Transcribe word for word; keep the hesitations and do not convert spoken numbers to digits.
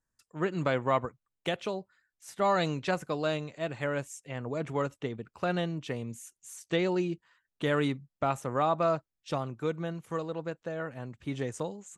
written by Robert Getchell, starring Jessica Lange, Ed Harris, Ann Wedgeworth, David Clennon, James Staley, Gary Basaraba, John Goodman for a little bit there, and P J Souls.